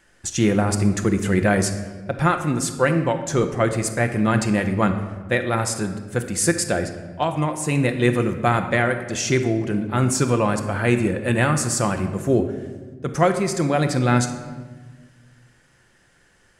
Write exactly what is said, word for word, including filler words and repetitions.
Last year, lasting twenty-three days. Apart from the Springbok Tour protest back in nineteen eighty-one, that lasted fifty-six days, I've not seen that level of barbaric, dishevelled and uncivilised behaviour in our society before. The protest in Wellington last